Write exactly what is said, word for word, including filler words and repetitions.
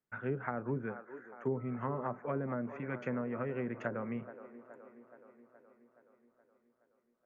تحقیر هر روزه، توهین‌ها، افعال منفی و کنایه‌های غیرکلامی.